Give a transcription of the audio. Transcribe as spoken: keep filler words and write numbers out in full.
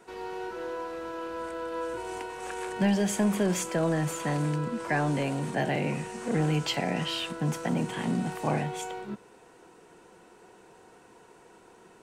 There's a sense of stillness and grounding that I really cherish when spending time in the forest.